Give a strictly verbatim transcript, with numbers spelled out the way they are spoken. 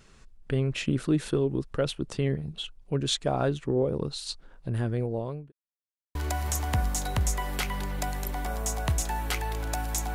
being chiefly filled with Presbyterians or disguised royalists, and having long